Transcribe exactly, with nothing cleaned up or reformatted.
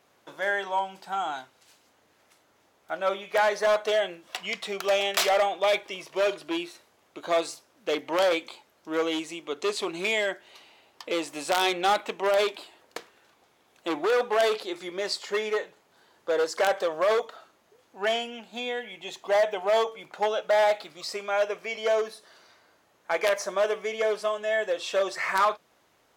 A very long time. I know you guys out there in YouTube land, y'all don't like these Bugsbys because they break real easy, but this one here is designed not to break. It will break if you mistreat it, but it's got the rope ring here. You just grab the rope, you pull it back. If you see my other videos, I got some other videos on there that shows how